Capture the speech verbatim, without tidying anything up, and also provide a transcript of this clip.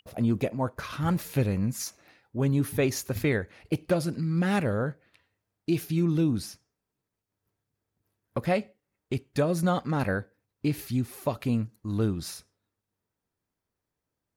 and you'll get more confidence when you face the fear. It doesn't matter if you lose. Okay? It does not matter if you fucking lose.